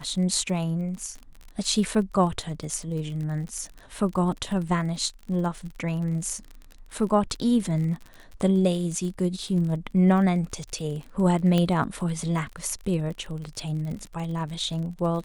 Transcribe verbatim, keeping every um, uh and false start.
certain strains, that she forgot her disillusionments, forgot her vanished love of dreams, forgot even the lazy, good-humoured non-entity who had made up for his lack of spiritual attainments by lavishing world